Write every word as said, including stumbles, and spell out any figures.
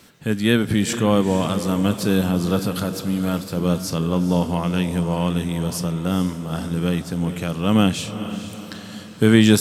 هدیه به پیشگاه با عظمت حضرت ختمی مرتبت صلی الله علیه و آله و سلم و اهل بیت مکرمش، به ویژه